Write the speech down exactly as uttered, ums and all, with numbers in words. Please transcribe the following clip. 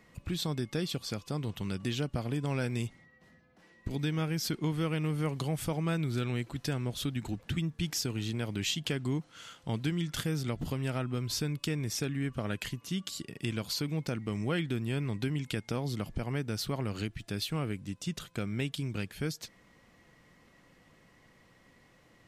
plus en détail sur certains dont on a déjà parlé dans l'année. Pour démarrer ce Over and Over grand format, nous allons écouter un morceau du groupe Twin Peaks originaire de Chicago. En deux mille treize, leur premier album Sunken est salué par la critique et leur second album Wild Onion en deux mille quatorze leur permet d'asseoir leur réputation avec des titres comme Making Breakfast